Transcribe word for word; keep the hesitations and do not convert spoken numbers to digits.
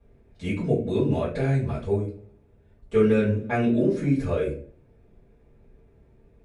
chỉ có một bữa ngọ trai mà thôi, cho nên ăn uống phi thời.